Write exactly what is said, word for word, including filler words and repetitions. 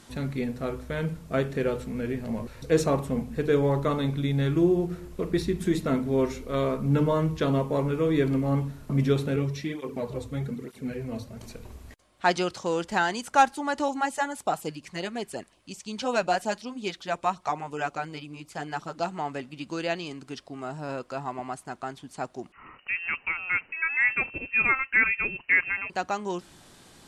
կենթարկվեն այդ թերացումների համար։ Այս հարցում հետևողական ենք լինելու, որպեսզի ցույց տանք, որ նման ճանապարհներով եւ նման միջոցներով չի, որ պատրաստում ենք ընտրություններին մասնակցել։ Հաջորդ խորհրդարանից կարծում է Թովմասյանը սպասելիքները մեծ են, իսկ ինչով է բացատրում Երկրապահ կամավորականների միության նախագահ Մանվել Գրիգորյանի ընդգրկումը Հ Հ Կ համամասնական ցուցակում։